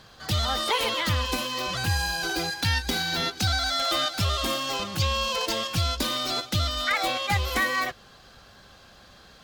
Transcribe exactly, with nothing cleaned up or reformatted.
Oh, sing it now.